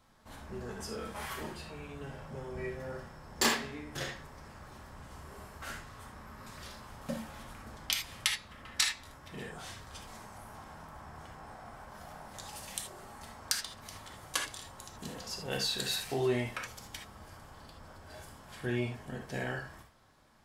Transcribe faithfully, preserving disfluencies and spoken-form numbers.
And that's a fourteen millimeter sleeve. Yeah. Yeah, so that's just fully free right there.